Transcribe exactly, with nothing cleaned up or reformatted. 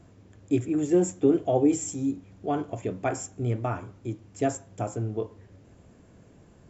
if users don't always see one of your bikes nearby it just doesn't work